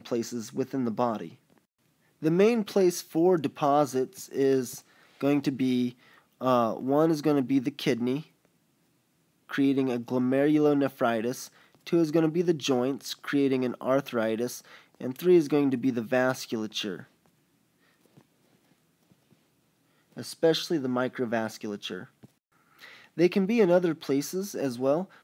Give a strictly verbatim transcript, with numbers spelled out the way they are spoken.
places within the body. The main place for deposits is going to be, uh, one is going to be the kidney, creating a glomerulonephritis. Two is going to be the joints, creating an arthritis. And three is going to be the vasculature, especially the microvasculature. They can be in other places as well,